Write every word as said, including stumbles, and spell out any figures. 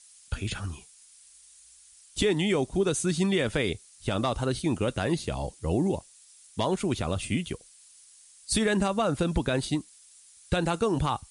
赔偿你。见女友哭得撕心裂肺，想到她的性格胆小柔弱，王树想了许久。虽然他万分不甘心，但他更怕